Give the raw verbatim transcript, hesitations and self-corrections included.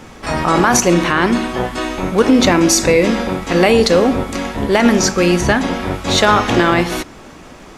our muslin pan, wooden jam spoon, a ladle, lemon squeezer, sharp knife,